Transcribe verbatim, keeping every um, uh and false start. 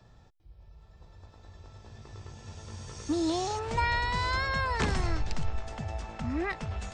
みんな。ん